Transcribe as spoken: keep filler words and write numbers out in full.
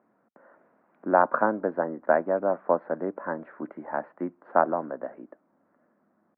لبخند بزنید و اگر در فاصله پنج فوتی هستید سلام بدهید.